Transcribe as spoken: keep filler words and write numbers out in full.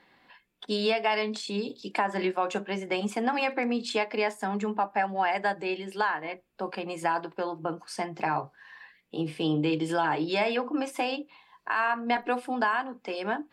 que ia garantir que, caso ele volte à presidência, não ia permitir a criação de um papel moeda deles lá, né, tokenizado pelo Banco Central, enfim, deles lá. E aí eu comecei a me aprofundar no tema,